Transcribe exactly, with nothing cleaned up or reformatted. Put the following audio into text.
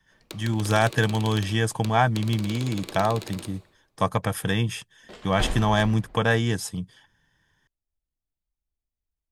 de usar terminologias como ah, mimimi e tal, tem que toca pra frente. Eu acho que não é muito por aí, assim.